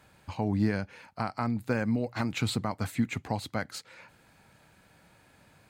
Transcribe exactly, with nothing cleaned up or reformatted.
the whole year, uh, and they're more anxious about their future prospects.